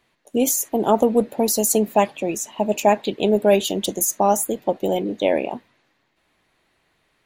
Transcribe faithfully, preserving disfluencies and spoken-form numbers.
This and other wood-processing factories have attracted immigration to the sparsely populated area.